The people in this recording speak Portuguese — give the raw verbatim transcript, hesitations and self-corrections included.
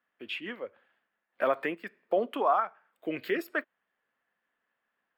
efetiva, ela tem que pontuar com que expectativa